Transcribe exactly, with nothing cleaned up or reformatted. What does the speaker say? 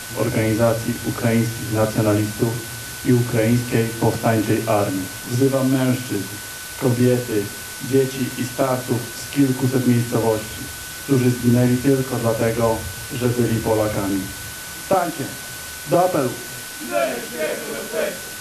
organizacji ukraińskich nacjonalistów i ukraińskiej powstańczej armii. Wzywam mężczyzn, kobiety, dzieci i starców z kilkuset miejscowości, którzy zginęli tylko dlatego, że byli Polakami. Wstańcie! Do apelu!